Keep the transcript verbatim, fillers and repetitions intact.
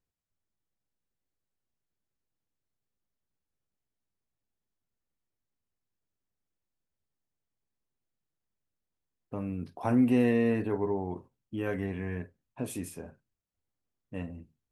어떤 관계적으로 이야기를 할 수 있어요. 예.